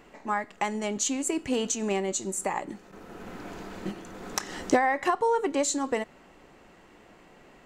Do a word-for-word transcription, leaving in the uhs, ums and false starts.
mark and then choose a page you manage instead. There are a couple of additional benefits.